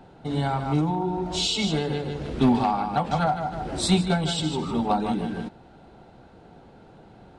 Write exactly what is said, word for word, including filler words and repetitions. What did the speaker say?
nhà miếu xí về đồ hà nóc ra xí can xí đồ đồ bà đi